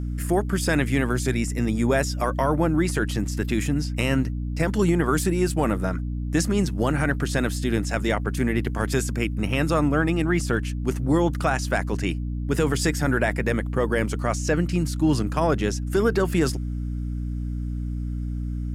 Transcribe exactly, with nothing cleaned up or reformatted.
four percent of universities in the U S are R one research institutions, and Temple University is one of them. This means one hundred percent of students have the opportunity to participate in hands-on learning and research with world-class faculty. With over six hundred academic programs across seventeen schools and colleges, Philadelphia's